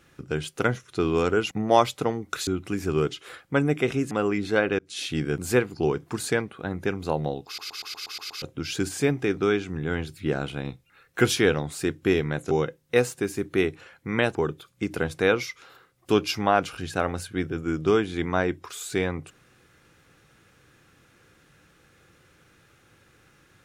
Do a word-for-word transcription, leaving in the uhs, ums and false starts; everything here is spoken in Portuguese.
das transportadoras mostram crescimento de utilizadores, mas na Carris uma ligeira descida de zero vírgula oito por cento em termos homólogos. Dos sessenta e dois milhões de viagens, cresceram C P, Metro, S T C P, Metro e Transtejo, todos somados registraram uma subida de dois vírgula cinco por cento.